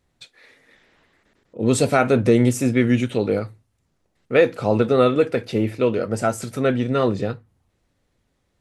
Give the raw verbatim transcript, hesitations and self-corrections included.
Bu sefer de dengesiz bir vücut oluyor. Ve kaldırdığın ağırlık da keyifli oluyor. Mesela sırtına birini alacaksın.